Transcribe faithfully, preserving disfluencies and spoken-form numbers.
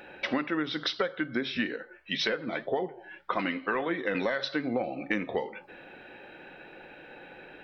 Winter is expected this year, he said, and I quote, coming early and lasting long, end quote.